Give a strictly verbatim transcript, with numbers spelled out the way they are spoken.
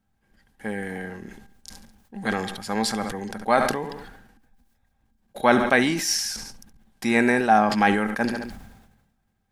Eh, bueno, nos pasamos a la pregunta cuatro. ¿Cuál país tiene la mayor cantidad?